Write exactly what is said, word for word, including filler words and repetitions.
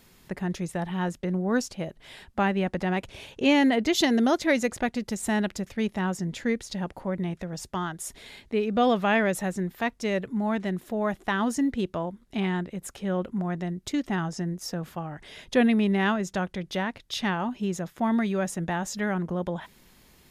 the countries that has been worst hit by the epidemic. In addition, the military is expected to send up to three thousand troops to help coordinate the response. The Ebola virus has infected more than four thousand people, and it's killed more than two thousand so far. Joining me now is Doctor Jack Chow. He's a former U S ambassador on global health.